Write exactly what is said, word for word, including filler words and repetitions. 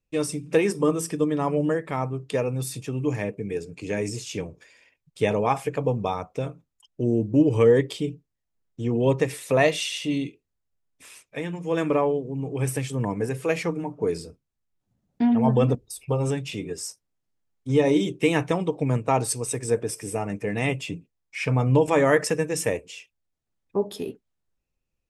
tinha assim, três bandas que dominavam o mercado, que era no sentido do rap mesmo, que já existiam. Que era o África Bambata, o Bull Herc e o outro é Flash. Aí eu não vou lembrar o, o restante do nome, mas é Flash alguma coisa. É uma Uhum. banda, são bandas antigas. E aí tem até um documentário, se você quiser pesquisar na internet, chama Nova York setenta e sete. Ok.